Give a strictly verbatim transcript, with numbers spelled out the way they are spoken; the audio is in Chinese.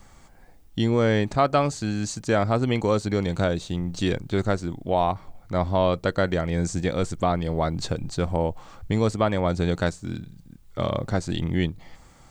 因为他当时是这样，他是民国二十六年开始兴建，就开始挖，然后大概两年的时间，二十八年完成之后，民国十八年完成就开始呃开始营运。